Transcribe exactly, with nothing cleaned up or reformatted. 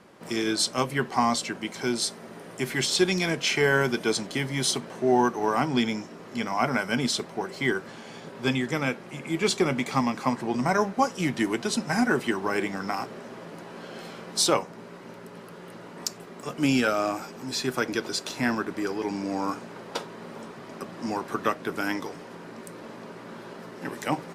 is of your posture, because if you're sitting in a chair that doesn't give you support, or I'm leaning, you know, I don't have any support here, then you're gonna you're just gonna become uncomfortable no matter what you do. It doesn't matter if you're writing or not. So let me uh, let me see if I can get this camera to be a little more a more productive angle. There we go.